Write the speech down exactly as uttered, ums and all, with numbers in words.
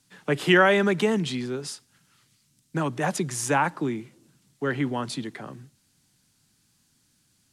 Like, here I am again, Jesus. No, that's exactly where he wants you to come.